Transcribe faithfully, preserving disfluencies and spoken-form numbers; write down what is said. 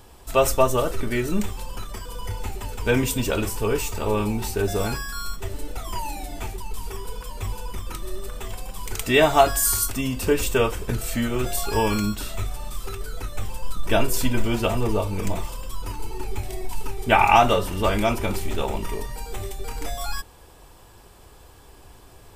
was Buzzard gewesen. Wenn mich nicht alles täuscht, aber müsste er sein. Der hat die Töchter entführt und ganz viele böse andere Sachen gemacht. Ja, das ist ein ganz, ganz fieser Hund.